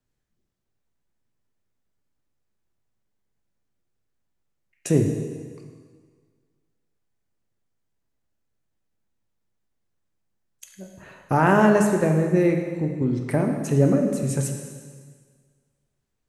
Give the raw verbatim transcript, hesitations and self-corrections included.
Sí, ah, las pirámides de Kukulcán, ¿se llaman? Sí, es así.